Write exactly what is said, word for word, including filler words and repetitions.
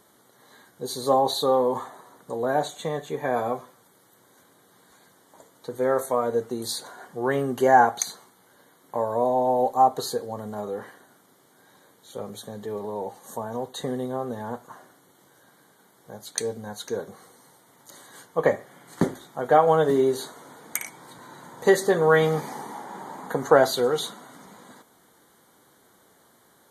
This is also the last chance you have to verify that these ring gaps are all opposite one another. So I'm just going to do a little final tuning on that. That's good and that's good. Okay, I've got one of these piston ring compressors.